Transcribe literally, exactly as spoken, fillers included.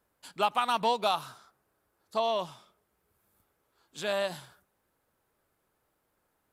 Dla Pana Boga to, że